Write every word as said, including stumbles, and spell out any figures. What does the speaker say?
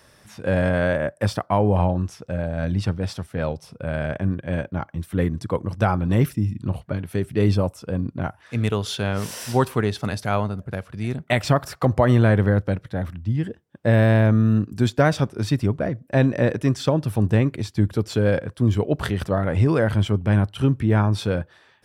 Uh, Esther Ouwehand, uh, Lisa Westerveld uh, en uh, nou, in het verleden natuurlijk ook nog Daan de Neef, die nog bij de V V D zat. En, nou, inmiddels uh, woordvoerder is van Esther Ouwehand en de Partij voor de Dieren. Exact, campagneleider werd bij de Partij voor de Dieren. Um, dus daar zat, zit hij ook bij. En uh, het interessante van Denk is natuurlijk dat ze, toen ze opgericht waren, heel erg een soort bijna Trumpiaanse